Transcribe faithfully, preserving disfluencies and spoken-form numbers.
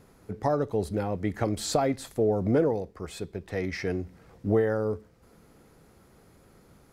Particles now become sites for mineral precipitation where